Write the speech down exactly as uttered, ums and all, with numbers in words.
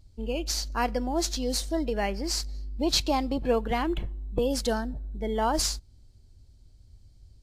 gates are the most useful devices which can be programmed based on the laws